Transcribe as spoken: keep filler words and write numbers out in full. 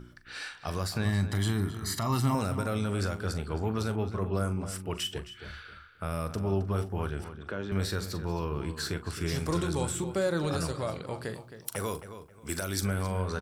A vlastne, takže stále sme ale naberali nových zákazníkov. Vôbec nebol problém v počte. A to bolo úplne v pohode. Každý mesiac to bolo x ako firiem. Produkt bol super, ľudia sa chválili. Okay. Ako, vydali sme ho,